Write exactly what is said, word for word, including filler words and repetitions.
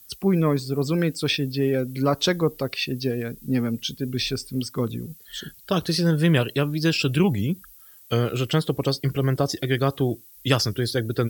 spójność, zrozumieć, co się dzieje, dlaczego tak się dzieje. Nie wiem, czy ty byś się z tym zgodził. Tak, to jest jeden wymiar. Ja widzę jeszcze drugi, że często podczas implementacji agregatu, jasne, to jest jakby ten